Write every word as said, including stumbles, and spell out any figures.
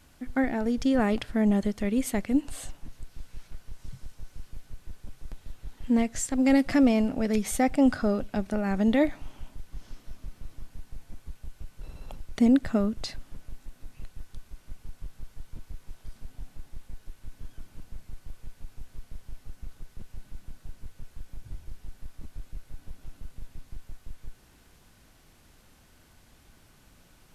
our L E D light for another thirty seconds. Next, I'm going to come in with a second coat of the lavender. Thin coat.